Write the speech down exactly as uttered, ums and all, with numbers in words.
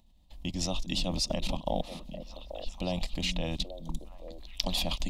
Wie gesagt, ich habe es einfach auf Blank gestellt und fertig.